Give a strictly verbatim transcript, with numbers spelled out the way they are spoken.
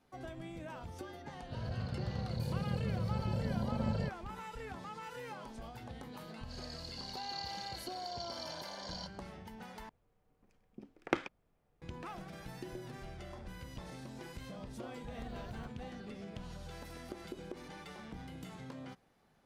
No te miras. Mano arriba, mano arriba, mano arriba, mano arriba, mano arriba. Eso. Yo soy de la Grande Liga.